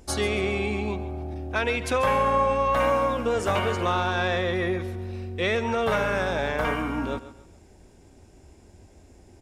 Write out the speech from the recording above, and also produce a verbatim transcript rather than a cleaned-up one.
And he told us of his life in the land